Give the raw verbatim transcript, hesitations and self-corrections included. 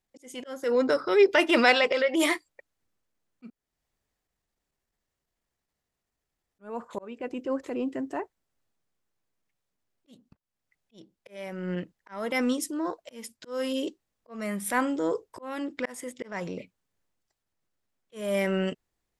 Necesito un segundo hobby para quemar la caloría. ¿Nuevo hobby que a ti te gustaría intentar? Sí, sí. Em, ahora mismo estoy comenzando con clases de baile. Em,